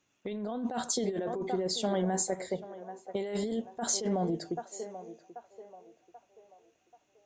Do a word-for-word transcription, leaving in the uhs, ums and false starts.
Une grande partie de la population est massacrée, et la ville partiellement détruite.